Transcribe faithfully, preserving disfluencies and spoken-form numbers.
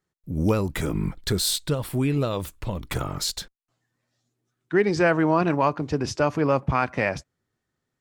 Welcome to Stuff We Love Podcast. Greetings, everyone, and welcome to the Stuff We Love Podcast.